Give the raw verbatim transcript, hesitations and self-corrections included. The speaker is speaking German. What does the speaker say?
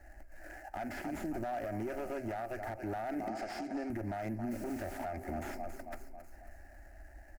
Anschließend war er mehrere Jahre Kaplan in verschiedenen Gemeinden Unterfrankens.